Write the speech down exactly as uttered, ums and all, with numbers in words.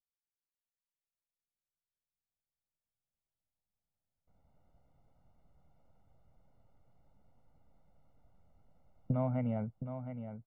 No, genial, no, genial.